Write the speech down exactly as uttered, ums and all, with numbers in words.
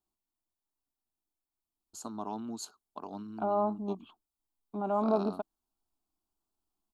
مثلا مروان موسى، مروان اه، بابلو. مروان ف بابلو.